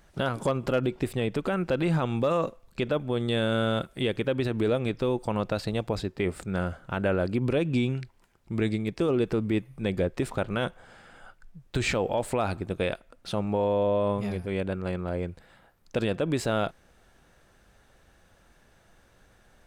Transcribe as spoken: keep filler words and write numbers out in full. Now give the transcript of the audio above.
Nah, kontradiktifnya itu kan tadi humble kita punya, ya kita bisa bilang itu konotasinya positif. Nah, ada lagi bragging. Bragging itu a little bit negatif karena to show off lah gitu, kayak sombong yeah. gitu ya dan lain-lain. Ternyata bisa